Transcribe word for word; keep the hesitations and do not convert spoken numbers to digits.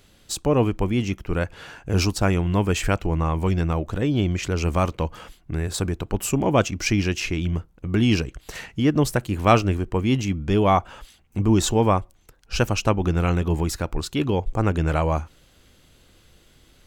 Sporo wypowiedzi, które rzucają nowe światło na wojnę na Ukrainie i myślę, że warto sobie to podsumować i przyjrzeć się im bliżej. Jedną z takich ważnych wypowiedzi była, były słowa szefa Sztabu Generalnego Wojska Polskiego, pana generała